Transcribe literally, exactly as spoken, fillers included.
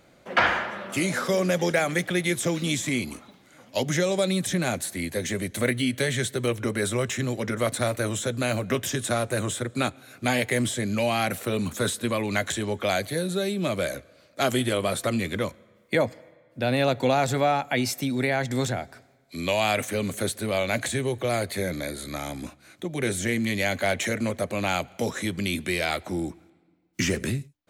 Ticho, nebo dám vyklidit soudní síň. Obžalovaný třináctý, takže vy tvrdíte, že jste byl v době zločinu od dvacátého sedmého do třicátého srpna na jakémsi Noir Film Festivalu na Křivoklátě? Zajímavé. A viděl vás tam někdo? Jo, Daniela Kolářová a jistý Uriáš Dvořák. Noir Film Festival na Křivoklátě neznám. To bude zřejmě nějaká černota plná pochybných bijáků. Že by?